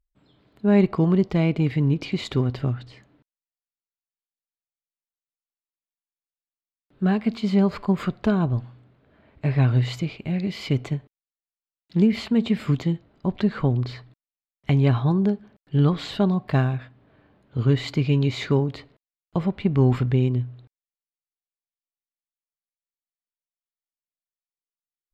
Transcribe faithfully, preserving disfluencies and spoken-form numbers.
waar je de komende tijd even niet gestoord wordt. Maak het jezelf comfortabel en ga rustig ergens zitten, liefst met je voeten op de grond en je handen los van elkaar, rustig in je schoot of op je bovenbenen.